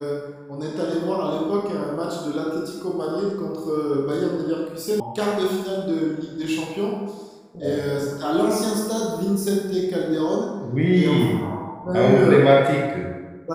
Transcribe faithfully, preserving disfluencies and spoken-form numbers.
On est allé voir à l'époque un match de l'Atlético Madrid contre Bayern Leverkusen en quart de finale de Ligue des Champions. C'était à l'ancien stade Vicente Calderón. Oui, emblématique.